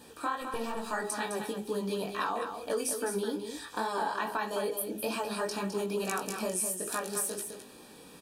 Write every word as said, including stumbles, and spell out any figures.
product, they had a hard time, I think, blending it out, at least for me. Uh, I find that it, it had a hard time blending it out because the product is so